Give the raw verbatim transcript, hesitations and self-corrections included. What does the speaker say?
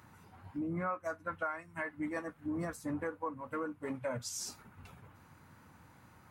New York at the time had become a premier center for notable painters.